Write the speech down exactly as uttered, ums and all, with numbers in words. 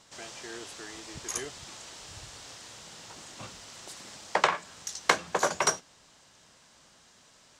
Bench here is very easy to do.